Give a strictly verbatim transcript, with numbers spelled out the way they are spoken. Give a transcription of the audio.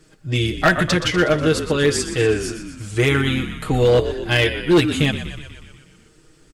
The architecture of this place is very cool. I really can't